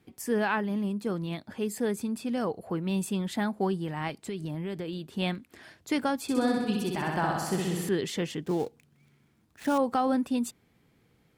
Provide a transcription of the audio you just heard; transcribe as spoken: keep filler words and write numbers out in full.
自二零零九年黑色星期六毁灭性山火以来最炎热的一天，最高气温预计达到四十四摄氏度。受高温天气